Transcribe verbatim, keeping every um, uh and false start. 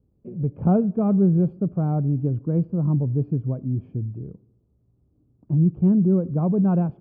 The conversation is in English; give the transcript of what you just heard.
because God resists the proud and he gives grace to the humble, this is what you should do. And you can do it. God would not ask